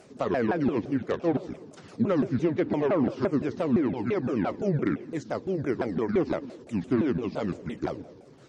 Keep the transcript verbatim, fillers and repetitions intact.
Una decisión que tomaron los jefes de Estado del gobierno en la cumbre, esta cumbre tan gloriosa que ustedes nos han explicado.